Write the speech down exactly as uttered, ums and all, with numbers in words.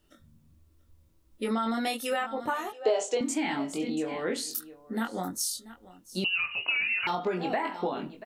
Your mama make you apple pie? Best in town. Did yours? Not once. Not once. You I'll bring you back one.